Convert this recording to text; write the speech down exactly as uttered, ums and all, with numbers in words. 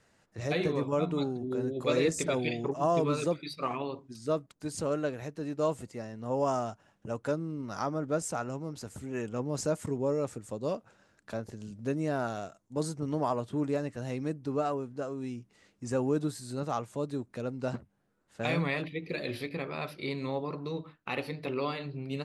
الحتة دي ايوه فاهمك، برضو كانت وبدات كويسة، تبقى فيه و حروب اه كده، يبقى بالظبط. فيه صراعات. بالظبط، كنت لسه هقول لك الحتة دي ضافت يعني ان هو لو كان عمل بس على اللي هم مسافرين، اللي هم سافروا بره في الفضاء، كانت الدنيا باظت منهم على طول يعني. كان هيمدوا بقى ويبدأوا ي- يزودوا سيزونات على الفاضي والكلام ده، ايوه، ما فاهم. هي الفكره الفكره بقى في ايه، ان هو برضو عارف انت اللي هو إن دي